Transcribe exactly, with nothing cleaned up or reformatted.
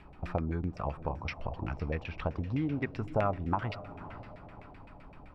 Vermögensaufbau gesprochen. Also welche Strategien gibt es da? Wie mache ich